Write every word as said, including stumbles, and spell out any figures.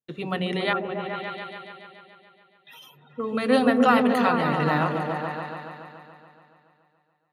คือพิมพ์มานี้หรือยัง รู้ไหมเรื่องนั้นกลายเป็นข่าวใหญ่ไปแล้ว